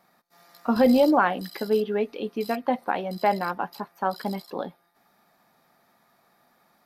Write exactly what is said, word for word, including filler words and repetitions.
O hynny ymlaen, cyfeiriwyd ei diddordebau yn bennaf at atal cenhedlu.